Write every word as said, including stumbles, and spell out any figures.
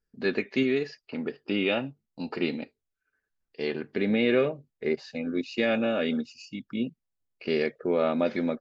detectives que investigan un crimen. El primero es en Luisiana y Mississippi, que actúa Matthew